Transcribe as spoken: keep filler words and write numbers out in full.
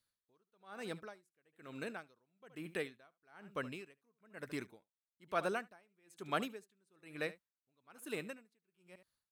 பொருத்தமான எம்ப்ளாயிஸ் கிடைக்கணும்னு நாங்கள் ரொம்ப டீட்டெயில்டாக பிளான் பண்ணி ரெக்ரூட்மெண்ட் நடத்தியிருக்கோம். இப்போ அதெல்லாம் டைம் வேஸ்ட், மணி வேஸ்ட்னு சொல்கிறீங்களே, உங்கள் மனசில் என்ன நினச்சிட்டு இருக்கீங்க?